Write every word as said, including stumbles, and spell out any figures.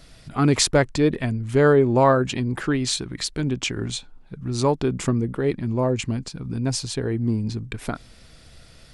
Unexpected and very large increase of expenditures had resulted from the great enlargement of the necessary means of defense.